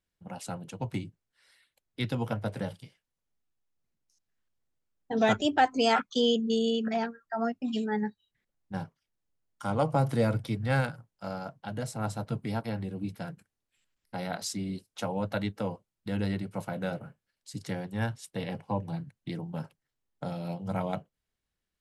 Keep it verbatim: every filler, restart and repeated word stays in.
merasa mencukupi. Itu bukan patriarki. Nah, berarti patriarki di bayangan kamu itu gimana? Nah, kalau patriarkinya uh, ada salah satu pihak yang dirugikan. Kayak si cowok tadi tuh, dia udah jadi provider. Si ceweknya stay at home kan, di rumah. Uh, ngerawat